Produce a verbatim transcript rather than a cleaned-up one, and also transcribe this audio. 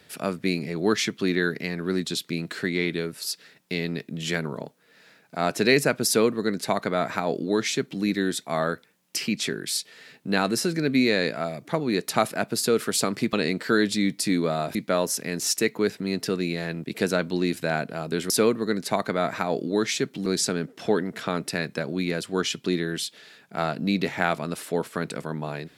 of being a worship leader and really just being creatives in general. Uh, today's episode, we're going to talk about how worship leaders are teachers. Now, this is going to be a uh, probably a tough episode for some people. I want to encourage you to uh, seatbelts and stick with me until the end, because I believe that uh, there's an episode we're going to talk about how worship, really some important content that we as worship leaders uh, need to have on the forefront of our mind.